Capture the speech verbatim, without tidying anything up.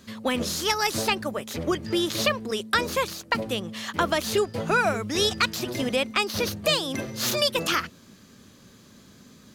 when Sheila Shenkowitz would be simply unsuspecting of a superbly executed and sustained sneak attack.